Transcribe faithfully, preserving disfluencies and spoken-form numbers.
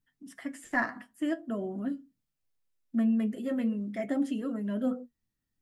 khách sạn, xiếc đồ ấy. Mình mình tự nhiên mình cái tâm trí của mình nó được